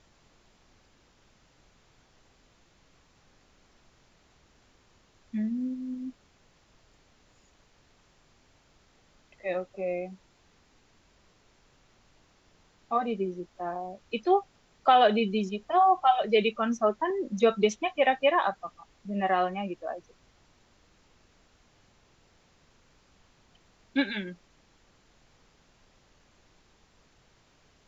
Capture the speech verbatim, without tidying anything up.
Mmm. Oke oke. Oh, di digital. Itu kalau di digital, kalau jadi konsultan job desk-nya kira-kira apa, Kak? Generalnya gitu aja. Mhm.